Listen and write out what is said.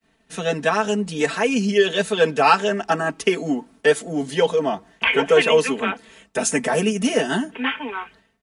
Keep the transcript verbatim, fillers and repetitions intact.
Referendarin, die High-Heel-Referendarin an der T U, F U, wie auch immer. Könnt ihr euch aussuchen. Super. Das ist eine geile Idee, ne? Machen wir.